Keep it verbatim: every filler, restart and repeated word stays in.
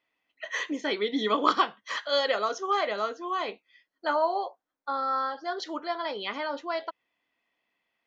นิสัยไม่ดีมาก ๆ เออ เดี๋ยวเราช่วย เดี๋ยวเราช่วย แล้ว เอ่อ เรื่องชุด เรื่องอะไรอย่างเงี้ย ให้เราช่วย ต